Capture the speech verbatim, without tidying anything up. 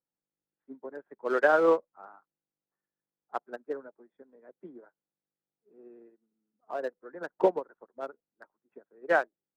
sin ponerse colorado a, a plantear una posición negativa. Eh, ahora el problema es cómo reformar la justicia federal.